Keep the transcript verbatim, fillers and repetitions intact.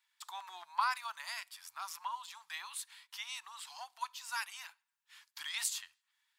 como marionetes nas mãos de um Deus que nos robotizaria. Triste